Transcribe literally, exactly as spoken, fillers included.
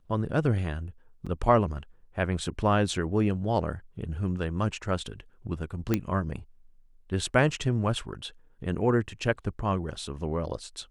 On the other hand, the Parliament, having supplied Sir William Waller, in whom they much trusted, with a complete army, dispatched him westwards in order to check the progress of the Royalists.